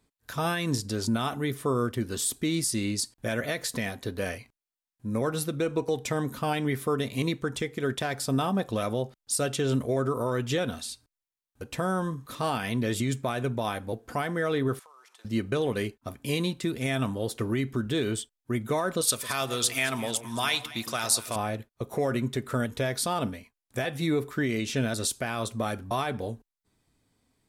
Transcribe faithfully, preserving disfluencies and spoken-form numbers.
Kinds does not refer to the species that are extant today, nor does the biblical term kind refer to any particular taxonomic level, such as an order or a genus. The term kind, as used by the Bible, primarily refers to the ability of any two animals to reproduce, regardless of how those animals might be classified according to current taxonomy. That view of creation, as espoused by the Bible,